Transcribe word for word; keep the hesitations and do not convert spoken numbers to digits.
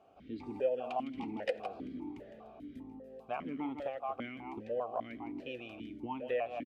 is the built-in locking mechanism. Now we're going to talk about the MORE T V one dash